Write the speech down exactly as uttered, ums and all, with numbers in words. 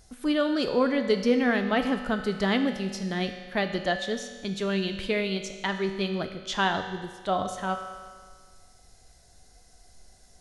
"If we'd only ordered the dinner, I might have come to dine with you tonight," cried the Duchess, enjoying and peering into everything like a child with its doll's house.